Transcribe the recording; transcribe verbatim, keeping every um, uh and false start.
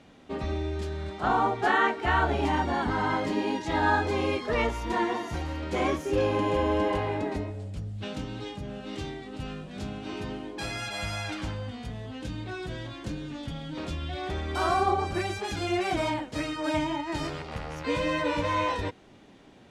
Oh, by golly, have a holly jolly Christmas this year. Oh, Christmas spirit everywhere, spirit everywhere.